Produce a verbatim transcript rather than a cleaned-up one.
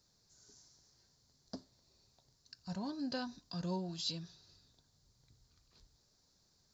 ронда роузи